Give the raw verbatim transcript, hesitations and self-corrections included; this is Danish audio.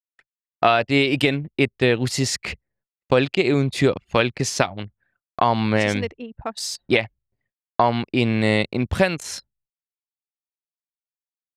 Og det er igen et øh, russisk folkeeventyr, folkesagn om... Øh, sådan et epos. Ja, om en, øh, en prins,